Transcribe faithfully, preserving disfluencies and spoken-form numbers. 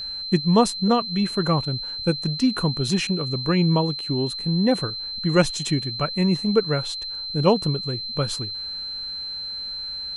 It must not be forgotten that the decomposition of the brain molecules can never be restituted by anything but rest, and ultimately by sleep.